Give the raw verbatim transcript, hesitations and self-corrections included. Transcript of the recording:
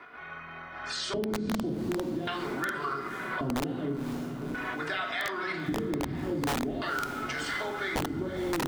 So people float down the river alive without ever even getting held in water, just hoping the rain